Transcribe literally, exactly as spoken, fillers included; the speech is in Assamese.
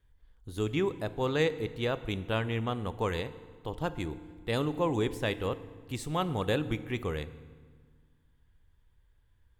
যদিও এপলে এতিয়া প্ৰিণ্টাৰ নিৰ্মাণ নকৰে, তথাপিও তেওঁলোকৰ ৱেবছাইটত কিছুমান মডেল বিক্ৰী কৰে।